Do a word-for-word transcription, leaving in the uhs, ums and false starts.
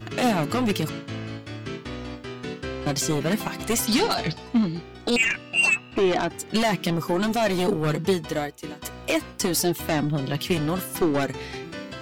ögon, vilken arbetsgivare faktiskt gör. Mm. Det är att Läkarmissionen varje år bidrar till att ettusen femhundra kvinnor får